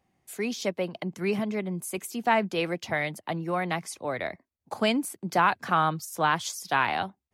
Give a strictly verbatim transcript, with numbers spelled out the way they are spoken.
free shipping, and three sixty-five day returns on your next order. Quince.com slash style.